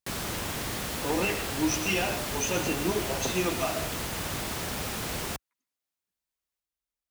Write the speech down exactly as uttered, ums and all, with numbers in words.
Horrek guztia osatzen du akzio bat.